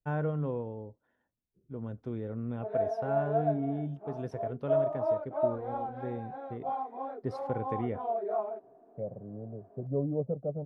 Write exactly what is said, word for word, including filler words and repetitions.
lo, lo mantuvieron apresado y pues le sacaron toda la mercancía que pudo de, de, de su ferretería. Terrible. Pues yo vivo cerca de